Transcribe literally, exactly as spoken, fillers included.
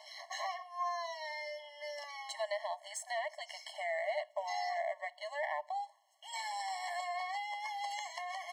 Do you want a healthy snack like a carrot or a regular apple?